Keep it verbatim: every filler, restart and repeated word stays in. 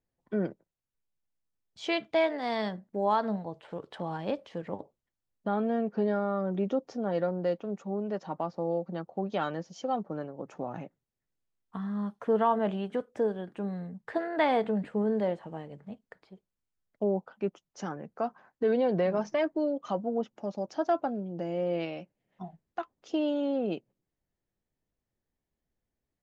응. 쉴 때는 뭐 하는 거 조, 좋아해, 주로? 나는 그냥 리조트나 이런 데 좀 좋은 데 잡아서 그냥 거기 안에서 시간 보내는 거 좋아해. 아, 그러면 리조트를 좀 큰데 좀 좋은 데를 잡아야겠네? 그치? 어, 그게 좋지 않을까? 근데 왜냐면 내가 응. 세부 가보고 싶어서 찾아봤는데, 어. 딱히